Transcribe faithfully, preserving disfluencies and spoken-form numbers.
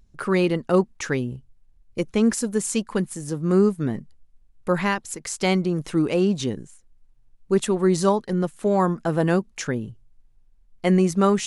create an oak tree. It thinks of the sequences of movement, perhaps extending through ages, which will result in the form of an oak tree. And these motions